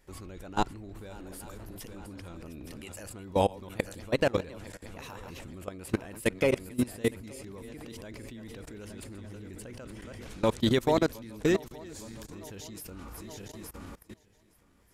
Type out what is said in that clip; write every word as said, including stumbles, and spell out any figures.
So eine Granaten hochwerfen, das Zeiten runter und dann geht's erstmal überhaupt noch heftig weiter, Leute. Ja, ich würde mal sagen, das wird eins der geilsten Safe, die es hier überhaupt gibt. Ich danke Phoebe dafür, dass ihr das mir nochmal gezeigt habt. Lauft ihr hier vorne zu diesem Bild und sie zerschießt dann, sie zerschießt dann.